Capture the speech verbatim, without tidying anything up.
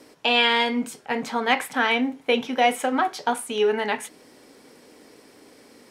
And until next time, thank you guys so much. I'll see you in the next